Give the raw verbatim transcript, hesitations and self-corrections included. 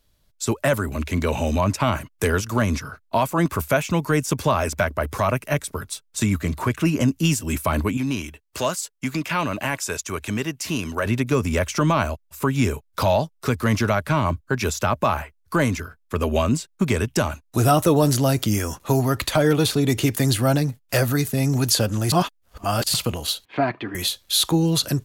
so everyone can go home on time. There's Grainger, offering professional-grade supplies backed by product experts so you can quickly and easily find what you need. Plus, you can count on access to a committed team ready to go the extra mile for you. Call, click Grainger dot com, or just stop by. Grainger, for the ones who get it done. Without the ones like you, who work tirelessly to keep things running, everything would suddenly stop. Hospitals, factories, schools, and